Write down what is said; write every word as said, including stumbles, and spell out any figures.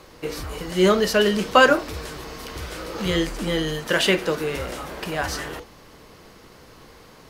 de dónde sale el disparo y el, y el trayecto que, que hace.